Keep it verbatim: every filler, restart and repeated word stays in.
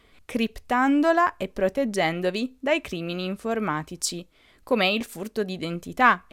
criptandola e proteggendovi dai crimini informatici, come il furto d'identità